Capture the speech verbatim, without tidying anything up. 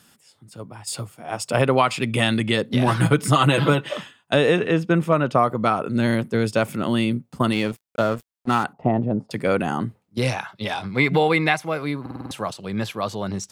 This one's so, so fast. I had to watch it again to get yeah. more notes on it, but it, it's been fun to talk about. And there, there was definitely plenty of, of not tangents to go down. Yeah, yeah. We well, we that's what we miss Russell. We miss Russell and his